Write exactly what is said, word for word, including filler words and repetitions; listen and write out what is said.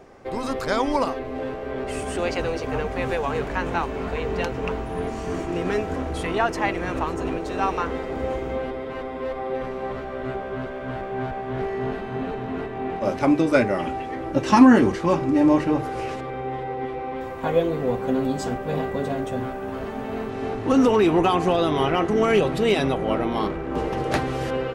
都是特务了。说一些东西可能会被网友看到，可以这样子吗？你们谁要拆你们的房子，你们知道吗？呃，他们都在这儿。那他们这儿有车，面包车。他认为我可能影响危害国家安全。温总理不是刚说的吗？让中国人有尊严的活着吗？